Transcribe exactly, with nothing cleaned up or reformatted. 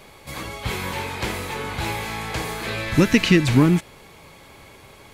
Let the kids run